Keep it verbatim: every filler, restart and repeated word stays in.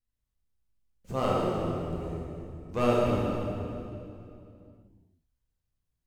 Fallo, va tu.